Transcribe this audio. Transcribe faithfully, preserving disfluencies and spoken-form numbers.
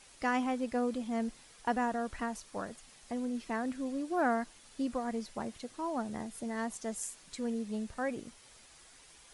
Guy had to go to him about our passports, and when he found who we were, he brought his wife to call on us and asked us to an evening party.